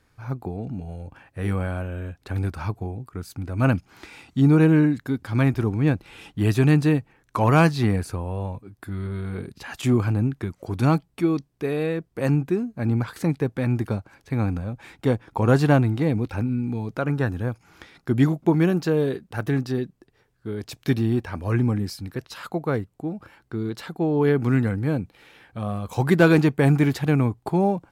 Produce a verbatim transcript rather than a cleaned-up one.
하고 뭐 에이오아르 장르도 하고 그렇습니다만 이 노래를 그 가만히 들어보면 예전에 이제 거라지에서 그 자주 하는 그 고등학교 때 밴드 아니면 학생 때 밴드가 생각나요. 그러니까 거라지라는 게 뭐 단 뭐 다른 게 아니라요. 그 미국 보면은 이제 다들 이제 그 집들이 다 멀리 멀리 있으니까 차고가 있고 그 차고의 문을 열면 어 거기다가 이제 밴드를 차려놓고